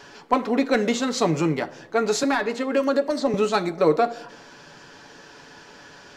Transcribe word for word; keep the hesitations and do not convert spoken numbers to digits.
पण थोडी कंडिशन समजून घ्या, कारण जसं मी आधीच्या व्हिडिओमध्ये पण समजून सांगितलं होतं,